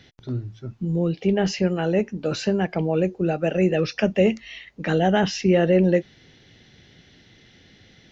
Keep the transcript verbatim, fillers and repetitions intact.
Multinazionalek dozenaka molekula berri dauzkate galaraziaren lekuan.